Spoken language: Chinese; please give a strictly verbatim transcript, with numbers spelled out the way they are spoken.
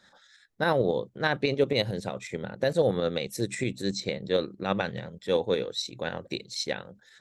那我那边就变得很少去嘛，但是我们每次去之前，就老板娘就会有习惯要点香，